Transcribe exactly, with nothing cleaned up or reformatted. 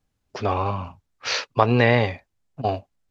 구나. 맞네. 어.